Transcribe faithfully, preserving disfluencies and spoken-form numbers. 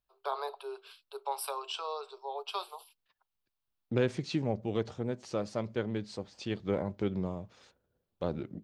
me permettre de, de penser à autre chose, de voir autre chose, non? Ben effectivement, pour être honnête, ça, ça me permet de sortir de, un peu de ma, bah, de,